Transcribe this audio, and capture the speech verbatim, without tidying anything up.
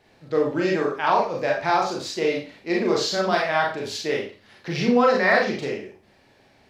the reader out of that passive state into a semi-active state, because you want him agitated.